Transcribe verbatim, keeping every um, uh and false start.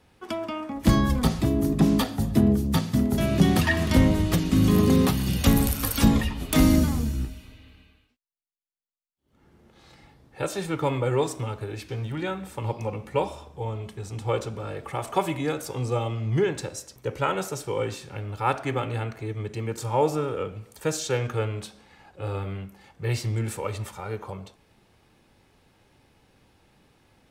Herzlich willkommen bei Roast Market. Ich bin Julian von Hoppenwort und Ploch und wir sind heute bei Craft Coffee Gear zu unserem Mühlentest. Der Plan ist, dass wir euch einen Ratgeber an die Hand geben, mit dem ihr zu Hause äh, feststellen könnt, ähm, welche Mühle für euch in Frage kommt.